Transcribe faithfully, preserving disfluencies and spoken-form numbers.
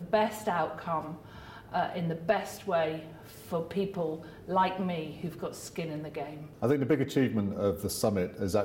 best outcome uh, in the best way for people like me who've got skin in the game. I think the big achievement of the summit is